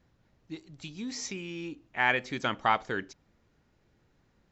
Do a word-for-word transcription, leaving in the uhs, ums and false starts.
Do you see attitudes on Prop thirteen